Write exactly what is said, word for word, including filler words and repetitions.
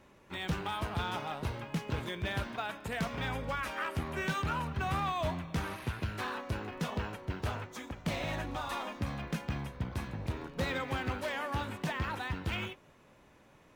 In my heart, 'cause you never tell me why. I still don't know. I don't want you anymore, baby. When the world runs down, there ain't